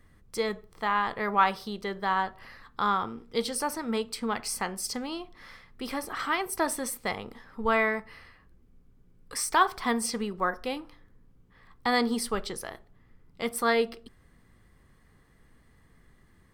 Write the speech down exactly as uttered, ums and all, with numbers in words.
did that or why he did that. Um, it just doesn't make too much sense to me, because Hines does this thing where stuff tends to be working and then he switches it. It's like